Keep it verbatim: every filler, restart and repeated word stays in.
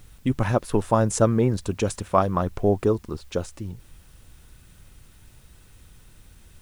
You perhaps will find some means to justify my poor guiltless Justine.